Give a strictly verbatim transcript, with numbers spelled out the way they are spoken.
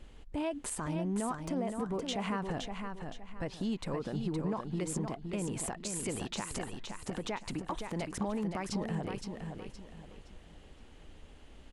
begged Simon not to let the butcher have her, but he told them he would not listen to any such silly chatter, so for Jack to be off the next morning bright and early.